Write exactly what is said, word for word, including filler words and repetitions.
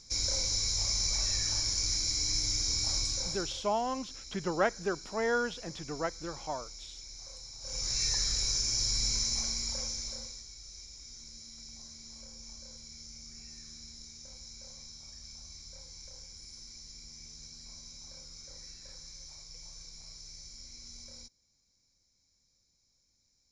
their songs, to direct their prayers, and to direct their hearts.